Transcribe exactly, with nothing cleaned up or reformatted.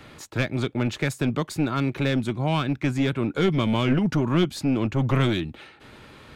Strecken sich Mensch Kästen Büchsen an, klemmen sich Haar ins Gesicht und öben mal Luto rülpsen und to grölen.